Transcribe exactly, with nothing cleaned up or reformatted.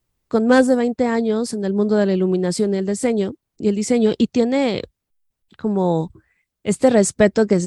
con más de veinte años en el mundo de la iluminación y el diseño, y el diseño, y tiene como este respeto que